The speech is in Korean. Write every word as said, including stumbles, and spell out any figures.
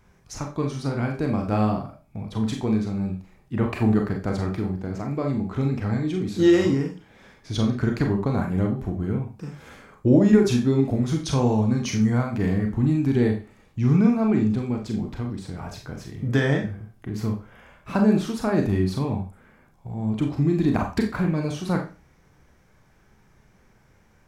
사건 수사를 할 때마다 뭐 정치권에서는 이렇게 공격했다 저렇게 공격했다 쌍방이 뭐 그런 경향이 좀 있어요. 예, 예. 그래서 저는 그렇게 볼 건 아니라고 보고요. 네. 오히려 지금 공수처는 중요한 게 본인들의 유능함을 인정받지 못하고 있어요. 아직까지. 네. 그래서 하는 수사에 대해서 어, 좀 국민들이 납득할 만한 수사